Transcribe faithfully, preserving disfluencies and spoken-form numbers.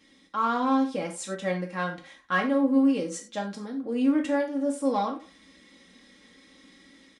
Ah, yes, returned the Count. I know who he is. Gentlemen, will you return to the salon?